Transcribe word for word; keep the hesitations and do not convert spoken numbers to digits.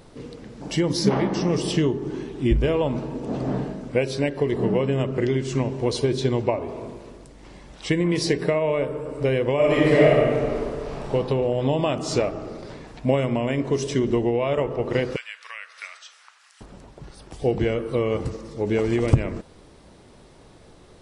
čijom se ličnošću i delom već nekoliko godina prilično posvećeno bavi. Čini mi se kao da je vladika gotovo onomad sa mojom malenkošću dogovarao pokretanje projekta obja, objavljivanja